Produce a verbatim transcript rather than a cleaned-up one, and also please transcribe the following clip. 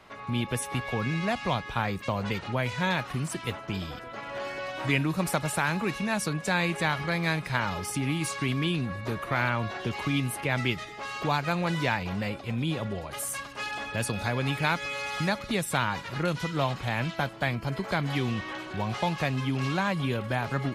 มีประสิทธิผลและปลอดภัยต่อเด็กวัย ห้าถึงสิบเอ็ด ปีเรียนรู้คำศัพท์ภาษาอังกฤษที่น่าสนใจจากรายงานข่าวซีรีส์สตรีมมิ่ง The Crown The Queen's Gambit กวาดรางวัลใหญ่ใน Emmy Awards และส่งท้ายวันนี้ครับนักวิทยาศาสตร์เริ่มทดลองแผนตัดแต่งพันธุกรรมยุงหวังป้องกันยุงล่าเหยื่อแบบระบุ